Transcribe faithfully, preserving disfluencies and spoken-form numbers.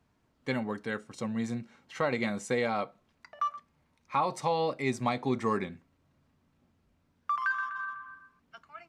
Didn't work there for some reason. Let's try it again. Let's say, uh, how tall is Michael Jordan? According